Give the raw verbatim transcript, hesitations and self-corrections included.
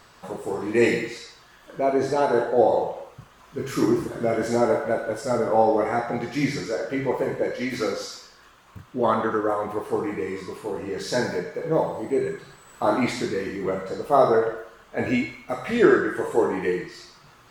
for forty days. That is not at all the truth. That is not a, that, that's not at all what happened to Jesus. People think that Jesus wandered around for forty days before he ascended. No, he didn't. On Easter Day, he went to the Father, and he appeared for forty days.